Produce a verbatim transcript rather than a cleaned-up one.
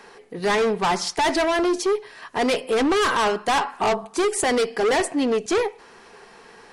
rhyme વાંચતા જવાની છે અને એમાં આવતા ઓબ્જેક્ટ્સ અને કલર્સની નીચે